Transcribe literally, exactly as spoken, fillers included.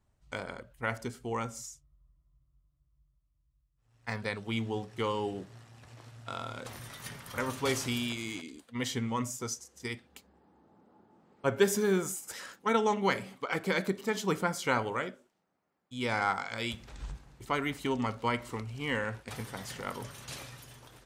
uh, crafted for us. And then we will go uh, whatever place he mission wants us to take. But this is quite a long way. But I could, I could potentially fast travel, right? Yeah, I, if I refuel my bike from here, I can fast travel.